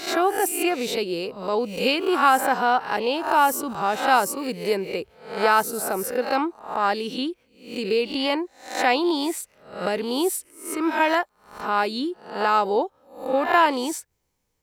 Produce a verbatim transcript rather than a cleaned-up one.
अशोकस्य विषये बौद्धेतिहासः अनेकासु भाषासु विद्यन्ते, यासु संस्कृतं, पालिः, Tibetan, Chinese, Burmese, Sinhala, Thai, लावो, खोटानीस्